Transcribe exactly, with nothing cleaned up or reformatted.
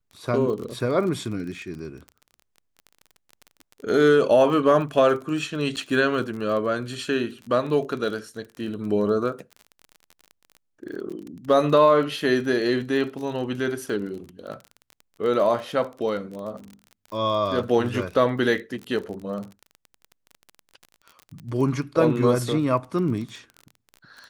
Sen Doğru. sever misin öyle şeyleri? Ee, abi ben parkur işine hiç giremedim ya. Bence şey ben de o kadar esnek değilim bu arada. Ee, Ben daha bir şeyde evde yapılan hobileri seviyorum ya. Böyle ahşap boyama, Aa, işte güzel. boncuktan bileklik yapımı. Boncuktan Ondan güvercin sonra yaptın mı hiç?